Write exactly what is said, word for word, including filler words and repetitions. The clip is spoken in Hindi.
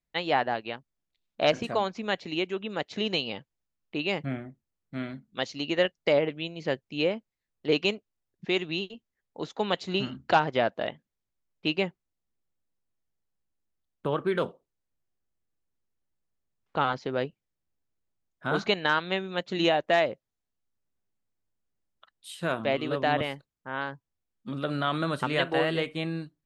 ना, याद आ गया। ऐसी अच्छा। कौन सी मछली है जो कि मछली नहीं है, ठीक है, हम्म। हम्म। मछली की तरह तैर भी नहीं सकती है, लेकिन फिर भी उसको मछली हम्म। कहा जाता है, ठीक है। टोरपीडो। कहाँ से भाई? हाँ। उसके नाम में भी मछली आता है, अच्छा, पहली मतलब बता रहे मस, हैं। हाँ, मतलब नाम में मछली हमने आता है बोल दिया। लेकिन